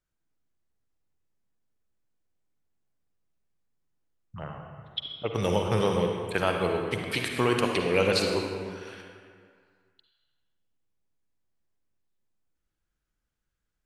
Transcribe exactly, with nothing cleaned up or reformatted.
아, 앨범 넘어가는 건 뭐 대단한 거고 핑, 핑크 플로이드밖에 몰라가지고.